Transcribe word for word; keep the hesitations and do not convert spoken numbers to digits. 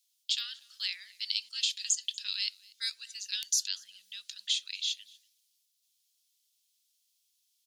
John Clare, an English peasant poet, wrote with his own spelling and no punctuation.